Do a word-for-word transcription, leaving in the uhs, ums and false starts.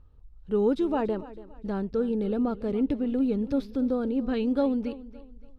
రోజూ వాడాం, దాంతో ఈ నెల మా కరెంటు బిల్లు ఎంతొస్తుందో అని భయంగా ఉంది.